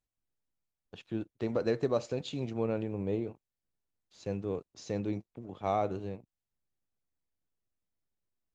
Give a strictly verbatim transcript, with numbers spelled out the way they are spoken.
Acho que tem, ba- deve ter bastante índio morando ali no meio, sendo, sendo empurrado, assim.